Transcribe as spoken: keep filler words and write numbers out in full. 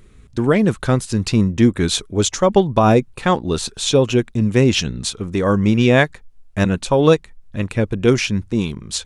The reign of Constantine Doukas was troubled by countless Seljuk invasions of the Armeniac, Anatolic, and Cappadocian themes.